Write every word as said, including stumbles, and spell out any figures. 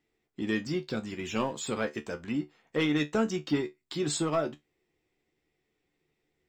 Il est dit qu'un dirigeant serait établi et il est indiqué qu'il sera